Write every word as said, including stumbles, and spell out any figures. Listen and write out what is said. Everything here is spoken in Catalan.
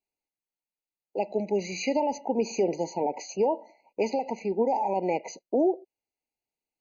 La composició de les comissions de selecció és la que figura a l'annex u.